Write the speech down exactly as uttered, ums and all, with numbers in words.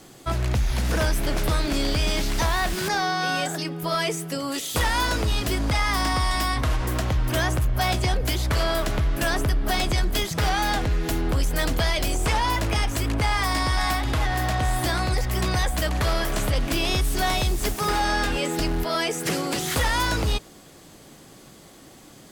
Просто помни лишь одно: если поезд ушел, не беда. Просто пойдем пешком, просто пойдем пешком. Пусть нам повезет, как всегда. Солнышко нас с тобой согреет своим теплом. Если поезд ушел, не